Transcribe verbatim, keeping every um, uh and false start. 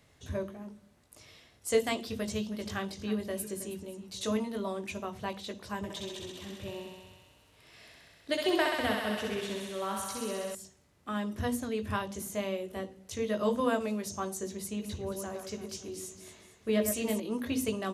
programme. So thank you for taking the time to be with us this evening to join in the launch of our flagship Climate Change Week campaign. Looking back at our contributions in the last two years, I'm personally proud to say that through the overwhelming responses received towards our activities, we have seen an increasing number